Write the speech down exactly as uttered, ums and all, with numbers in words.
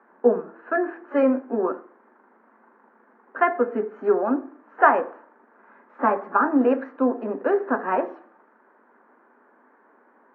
um fünfzehn Uhr. Präposition seit. Seit wann lebst du in Österreich?